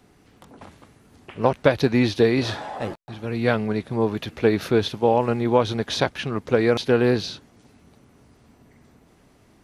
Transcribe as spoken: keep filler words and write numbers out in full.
A lot better these days. He was very young when he came over to play first of all, and he was an exceptional player, still is.